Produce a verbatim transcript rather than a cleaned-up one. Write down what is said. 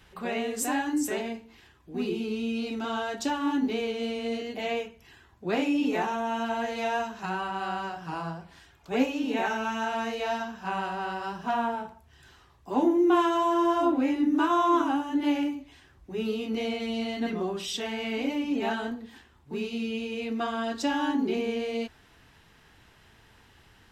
Kwezanse, we majanid e, we ya ya ha ha, we ya ya ha ha. Oma we mane, we nin Mosheyan, we majanid.